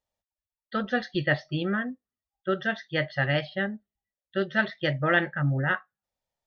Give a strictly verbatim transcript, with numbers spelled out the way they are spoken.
Tots els qui t'estimen, tots els qui et segueixen, tots els qui et volen emular.